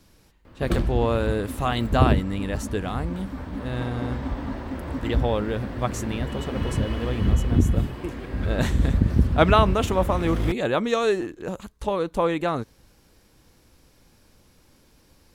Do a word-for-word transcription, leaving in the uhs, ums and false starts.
Käka på eh, fine dining restaurang. Eh, vi har vaccinerat oss, håller på att säga, men det var innan semester. eh, ja, men annars så vad fan har jag gjort mer? Ja, men jag har tagit, tagit ganska